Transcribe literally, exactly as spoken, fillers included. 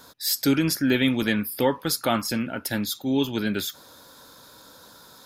Students living within Thorp, Wisconsin attend schools within the school.